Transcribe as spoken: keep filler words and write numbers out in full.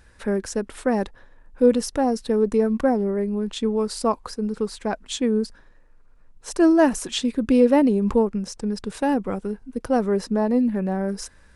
for except Fred, who despised her with the umbrella ring when she wore socks and little strapped shoes, still less that she could be of any importance to Mister Fairbrother, the cleverest man in her narrows.